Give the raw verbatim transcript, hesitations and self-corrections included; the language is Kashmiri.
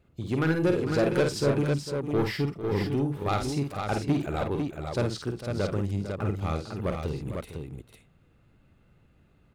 یمن اندر زرگر صٲبن کٲشُر اردو فارسی عربی علاوٕ سنسکرت زبانہِ ہٕنٛدۍ الفاظ ورتٲومٕتۍ